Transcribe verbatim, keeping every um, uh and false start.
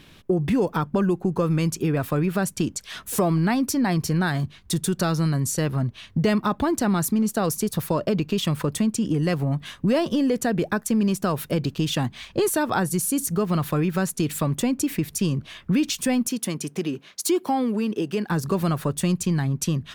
Obio Akpo local government area for Rivers State from nineteen ninety-nine to two thousand seven. Them appoint him as Minister of State for Education for twenty eleven, where he later be acting Minister of Education. He served as the sixth governor for Rivers State from twenty fifteen, reach twenty twenty-three, still can't win again as governor for twenty nineteen.